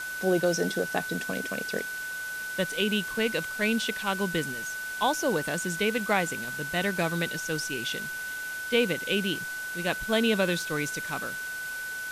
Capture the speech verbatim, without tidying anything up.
fully goes into effect in twenty twenty-three. That's A D Quigg of Crain's Chicago Business. Also with us is David Greising of the Better Government Association. David, A D, we got plenty of other stories to cover.